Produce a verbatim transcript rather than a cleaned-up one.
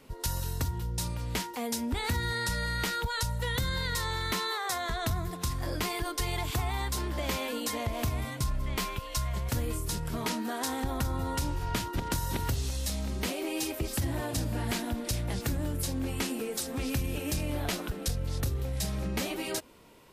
And now I found a little bit of heaven, baby, a place to call my own. Maybe if you turn around and prove to me it's real.